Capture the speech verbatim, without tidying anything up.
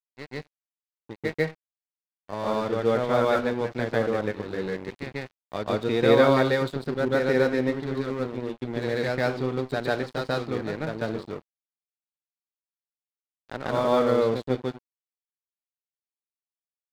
ठीक है, और जो अठारह वाले हैं वो अपने साइड वाले को ले लेंगे, ठीक है। और जो तेरह वाले हैं उसमें से पूरा तेरह देने की जरूरत नहीं है, क्योंकि मेरे ख्याल से वो लोग चालीस पचास लोग हैं ना, चालीस लोग है ना, और उसमें कुछ